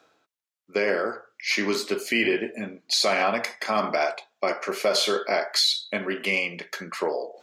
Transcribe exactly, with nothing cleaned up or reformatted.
There, she was defeated in psionic combat by Professor X and regained control.